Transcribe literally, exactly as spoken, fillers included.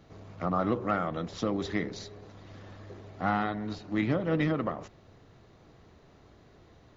And I looked round, and so was his. And we heard only heard about